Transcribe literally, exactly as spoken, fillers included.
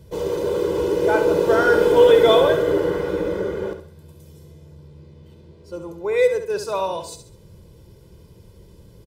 Got the burn fully going. So the way that this all